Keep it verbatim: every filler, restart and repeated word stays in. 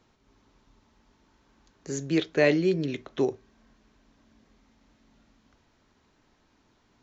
сбер ты олень или кто